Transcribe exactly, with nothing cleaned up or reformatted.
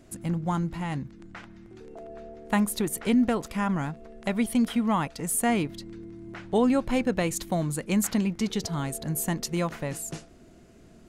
in one pen. Thanks to its inbuilt camera, everything you write is saved. All your paper-based forms are instantly digitized and sent to the office.